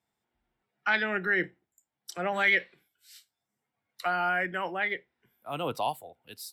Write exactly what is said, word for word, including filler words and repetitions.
I don't agree. I don't like it. I don't like it. Oh no, it's awful. It's